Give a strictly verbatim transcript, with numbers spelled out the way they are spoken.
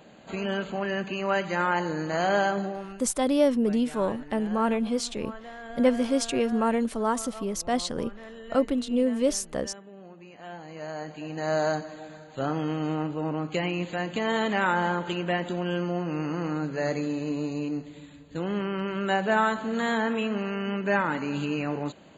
The study of medieval and modern history, and of the history of modern philosophy especially, opened new vistas. فانظر كيف كان عاقبة المنذرين ثم بعثنا من بعده رسلا